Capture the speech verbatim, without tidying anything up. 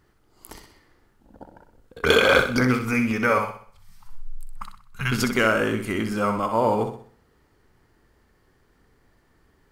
Next thing you know, there's a guy who came down the hall